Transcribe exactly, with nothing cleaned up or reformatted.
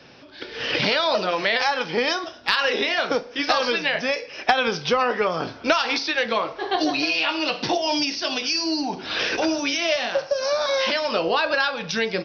Hell no, man. Out of him? Out of him. He's all sitting there. Dick, out of his jargon. No, he's sitting there going, oh yeah, I'm going to pour me some of you. Oh yeah. Hell no. Why would I would drink him?